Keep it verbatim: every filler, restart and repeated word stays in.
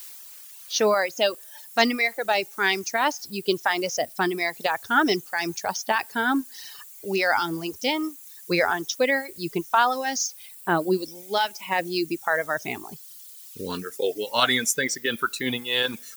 Sure. So Fund America by Prime Trust, you can find us at fund america dot com and prime trust dot com. We are on LinkedIn. We are on Twitter. You can follow us. Uh, we would love to have you be part of our family. Wonderful. Well, audience, thanks again for tuning in.